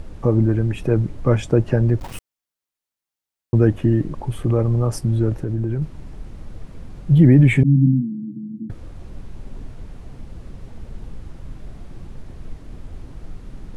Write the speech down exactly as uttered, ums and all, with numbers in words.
yapabilirim? İşte başta kendi kusurumdaki kusurlarımı nasıl düzeltebilirim? Gibi düşünüyorum.